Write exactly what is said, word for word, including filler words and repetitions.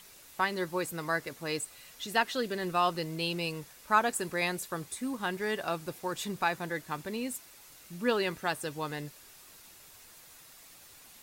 find their voice in the marketplace. She's actually been involved in naming products and brands from two hundred of the Fortune five hundred companies. Really impressive woman.